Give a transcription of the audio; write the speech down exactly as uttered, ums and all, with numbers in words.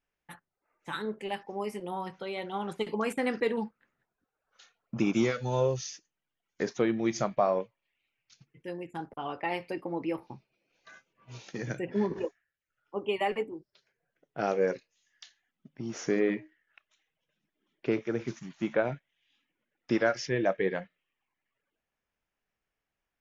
chanclas, como dicen, no, estoy, a- no, no sé, como dicen en Perú, Diríamos, estoy muy zampado. estoy muy zampado, acá estoy como piojo, estoy como piojo. Ok, dale tú. A ver, dice, ¿qué crees que significa tirarse la pera?